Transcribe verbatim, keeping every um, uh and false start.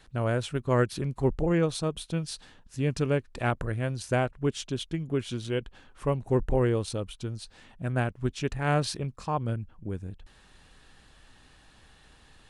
Now, as regards incorporeal substance, the intellect apprehends that which distinguishes it from corporeal substance, and that which it has in common with it.